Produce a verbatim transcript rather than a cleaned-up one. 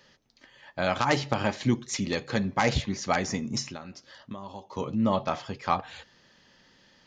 Erreichbare Flugziele können beispielsweise in Island, Marokko und Nordafrika